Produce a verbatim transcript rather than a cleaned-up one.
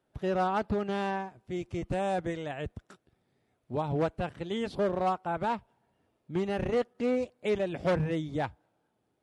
قراءتنا في كتاب العتق، وهو تخليص الرقبة من الرق إلى الحرية.